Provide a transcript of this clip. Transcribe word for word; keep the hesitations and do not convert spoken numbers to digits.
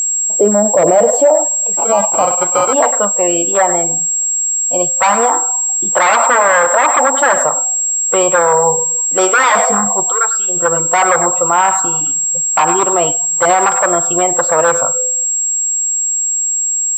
Tengo un comercio, que somos carpintería, creo que dirían en, en España, y trabajo, trabajo mucho eso, pero la idea es en un futuro sí implementarlo mucho más y expandirme y tener más conocimiento sobre eso.